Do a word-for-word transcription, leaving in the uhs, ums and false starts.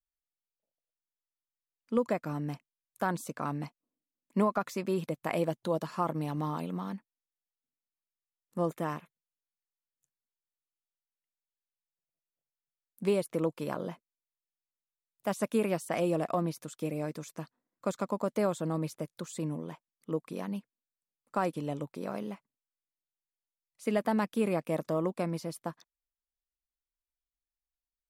Lukekaamme, tanssikaamme. Nuo kaksi viihdettä eivät tuota harmia maailmaan. Voltaire. Viesti lukijalle. Tässä kirjassa ei ole omistuskirjoitusta, koska koko teos on omistettu sinulle, lukijani, kaikille lukijoille. Sillä tämä kirja kertoo lukemisesta